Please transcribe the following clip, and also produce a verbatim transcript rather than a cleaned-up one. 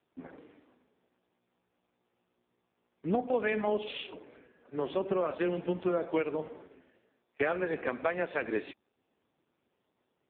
No podemos nosotros hacer un punto de acuerdo que hable de campañas agresivas